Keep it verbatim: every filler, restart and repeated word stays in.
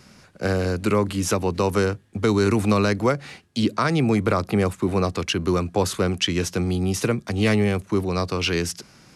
e, drogi zawodowe były równoległe i ani mój brat nie miał wpływu na to, czy byłem posłem, czy jestem ministrem, ani ja nie miałem wpływu na to, że jest